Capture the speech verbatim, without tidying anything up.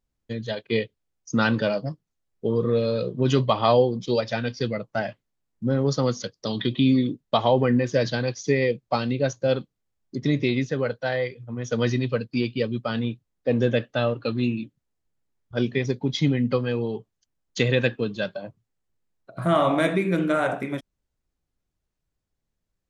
में जाके स्नान करा था। और अ, वो जो बहाव जो अचानक से बढ़ता है, मैं वो समझ सकता हूँ, क्योंकि बहाव बढ़ने से अचानक से पानी का स्तर इतनी तेजी से बढ़ता है, हमें समझ ही नहीं पड़ती है कि अभी पानी कंधे तक था और कभी हल्के से कुछ ही मिनटों में वो चेहरे तक पहुंच जाता है। हाँ, मैं भी गंगा आरती में